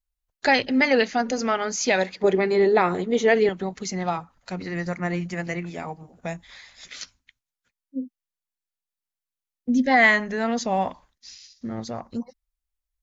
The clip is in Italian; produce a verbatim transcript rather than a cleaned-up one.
Ca- È meglio che il fantasma non sia perché può rimanere là, invece l'alieno prima o poi se ne va, capito? Deve tornare, deve andare via comunque. Dipende, non lo so. Non lo so.